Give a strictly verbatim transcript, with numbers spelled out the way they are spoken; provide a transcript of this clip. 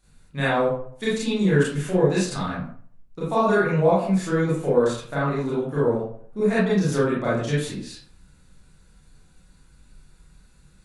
Now, fifteen years before this time, the father, in walking through the forest, found a little girl who had been deserted by the gypsies.